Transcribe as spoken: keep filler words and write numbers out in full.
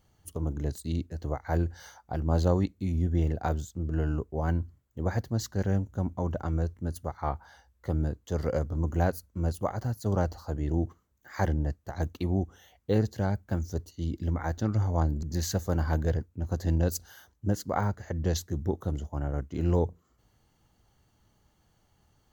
መግለጺ እቲ በዓል ኣልማዛዊ ዩቤል ኣብ ዝጽምብለሉ እዋን ንባሕቲ መስከረም ከም ኣውደ ዓመት መጽበዓ ከም ትርአ ብምግላጽ መጽባዕታት ዘውራ ተኸቢሩ ሓርነት ተዓቂቡ ኤርትራ ከም ፍትሒ ልምዓትን ረህዋን ዝሰፈነ ሃገር ንኽትህነጽ መጽበዓ ክሕደስ ግቡእ ከም ዝኾነ ረዲኡሎ